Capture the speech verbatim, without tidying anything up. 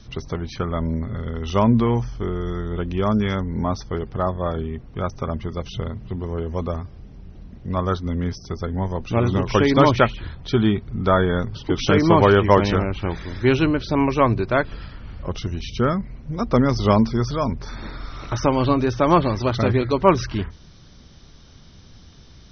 przedstawicielem rządu w regionie, ma swoje prawa i ja staram się zawsze, żeby wojewoda należne miejsce zajmował przy różnych okolicznościach, czyli daje pierwszeństwo wojewodzie. Wierzymy w samorządy, tak? Oczywiście, natomiast rząd jest rząd. A samorząd jest samorząd, zwłaszcza tak. Wielkopolski.